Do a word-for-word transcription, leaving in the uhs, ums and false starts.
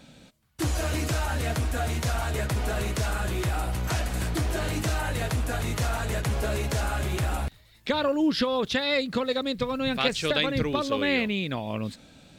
Tutta l'Italia, tutta l'Italia, tutta l'Italia, tutta l'Italia, tutta l'Italia, tutta l'Italia. Caro Lucio, c'è in collegamento con noi anche Faccio Stefano Impallomeni. No, non